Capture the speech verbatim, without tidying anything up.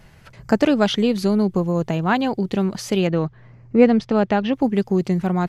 которые вошли в зону ПВО Тайваня утром в среду. Ведомство также публикует информацию